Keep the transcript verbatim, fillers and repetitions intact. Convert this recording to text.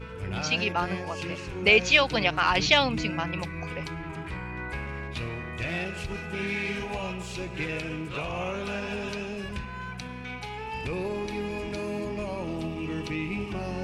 음식이 많은 것 같아. 내 지역은 약간 아시아 음식 많이 먹고 그래. Dance with me once again, darling. Though you